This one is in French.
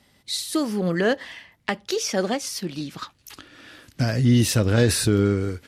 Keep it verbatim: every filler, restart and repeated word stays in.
Sauvons-le. À qui s'adresse ce livre ? Ben, il s'adresse euh,